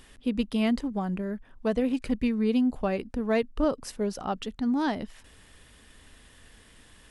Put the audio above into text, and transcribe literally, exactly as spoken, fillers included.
He began to wonder whether he could be reading quite the right books for his object in life.